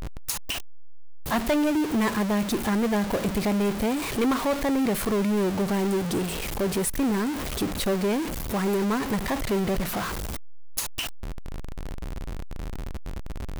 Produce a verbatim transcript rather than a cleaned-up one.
Ateng'eri na athaki a mĩthako ĩtiganĩte nĩ mahotanĩire bũrũri ũyũ ngũga nyingĩ: Conjestina, Kipchoge, Wanyama na Catherine Ndereba.